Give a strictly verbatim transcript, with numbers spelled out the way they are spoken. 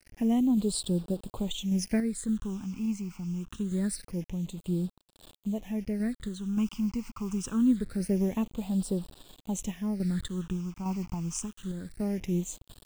Helene understood that the question was very simple and easy from the ecclesiastical point of view, and that her directors were making difficulties only because they were apprehensive as to how the matter would be regarded by the secular authorities,